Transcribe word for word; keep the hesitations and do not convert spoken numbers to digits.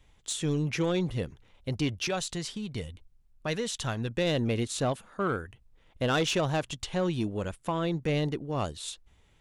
soon joined him and did just as he did. By this time the band made itself heard, and I shall have to tell you what a fine band it was.